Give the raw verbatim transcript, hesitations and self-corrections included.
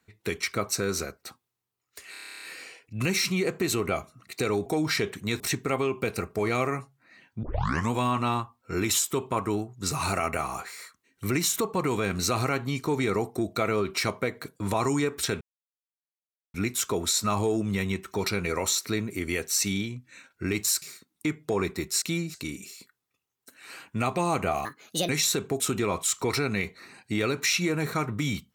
tečka cé zet. Dnešní epizoda, kterou koušetně připravil Petr Pojar, bude věnována listopadu v zahradách. V listopadovém zahradníkově roku Karel Čapek varuje před lidskou snahou měnit kořeny rostlin i věcí, lidských i politických. Nabádá, že než se po co dělat s kořeny, je lepší je nechat být,